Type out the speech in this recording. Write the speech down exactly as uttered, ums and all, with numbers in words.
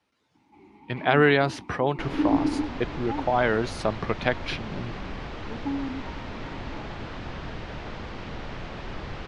In areas prone to frost, it requires some protection.